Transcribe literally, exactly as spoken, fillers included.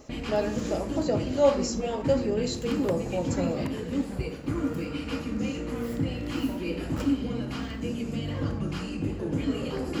But of course your finger will be small because you only swing to a quarter.